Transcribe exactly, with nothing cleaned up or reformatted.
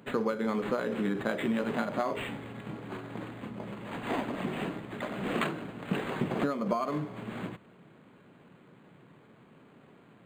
For webbing on the side, you can attach any other kind of pouch. Here on the bottom,